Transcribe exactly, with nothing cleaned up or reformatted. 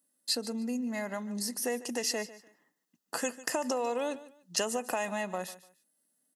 Yaşadım bilmiyorum. Müzik zevki de şey kırka doğru caza kaymaya baş.